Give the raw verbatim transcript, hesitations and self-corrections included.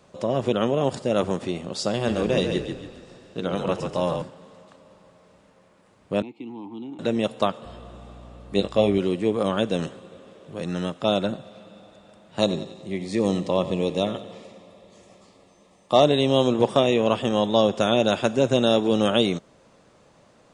طواف العمرة مختلف فيه، والصحيح أنه لا يجب للعمرة طواف، ولكن هو هنا لم يقطع بالقول بالوجوب أو عدمه، وإنما قال هل يجزئ من طواف الوداع؟ قال الإمام البخاري رحمه الله تعالى: حدثنا أبو نعيم